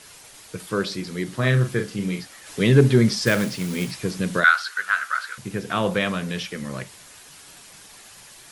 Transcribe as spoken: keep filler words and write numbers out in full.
the first season. We planned for fifteen weeks. We ended up doing seventeen weeks because Nebraska, or not Nebraska, because Alabama and Michigan were like